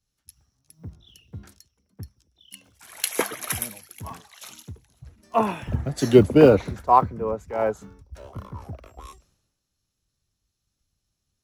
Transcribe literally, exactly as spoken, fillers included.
Oh, that's a good fish. He's talking to us, guys.